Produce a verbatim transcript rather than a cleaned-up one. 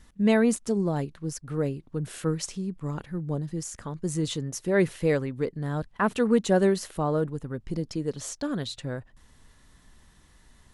Mary's delight was great when first he brought her one of his compositions very fairly written out, after which others followed with a rapidity that astonished her.